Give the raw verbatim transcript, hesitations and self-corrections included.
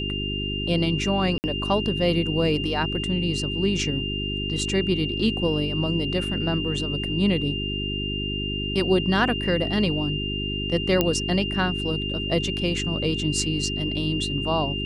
in enjoying in a cultivated way the opportunities of leisure distributed equally among the different members of a community, it would not occur to anyone that there was any conflict of educational agencies and aims involved.